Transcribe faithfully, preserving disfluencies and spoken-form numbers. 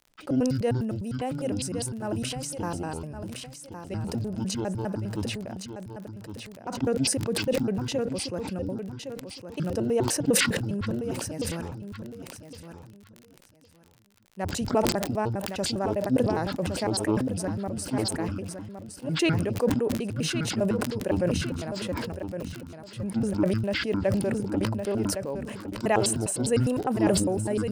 Kemudian novianya Rusia naleží stále. To bude žádná brnkačka. A produci počte hodnočil poslechnou. I to, jak se to všechny, jak se to všechny. Například taková nadčasová reportáž o vycházkách zajímavostních. Učit do kopru, i když je člověk připravený na všechno. Zdraví naší redaktorku Lidskou, která s nasazením a vrstnou